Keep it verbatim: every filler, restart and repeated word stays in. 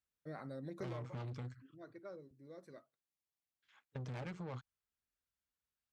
يعني ممكن لو اه، فهمتك. هو كده دلوقتي لا. انت عارف هو